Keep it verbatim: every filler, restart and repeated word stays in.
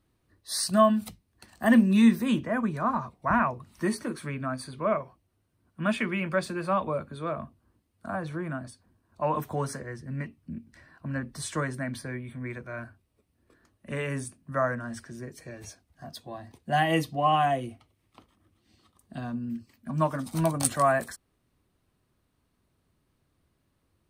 Snom, and a Mew V. There we are. Wow, this looks really nice as well. I'm actually really impressed with this artwork as well. That is really nice. Oh, of course it is. I'm going to destroy his name so you can read it there. It is very nice because it's his. That's why. That is why. Um, I'm not gonna. I'm not gonna try it.